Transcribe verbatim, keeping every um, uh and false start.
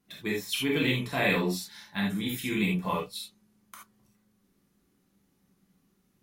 with swiveling tails and refueling pods.